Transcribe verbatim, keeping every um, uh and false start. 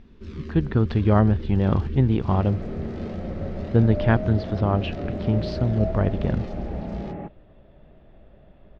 We could go to Yarmouth, you know, in the autumn. Then the captain's visage became somewhat bright again.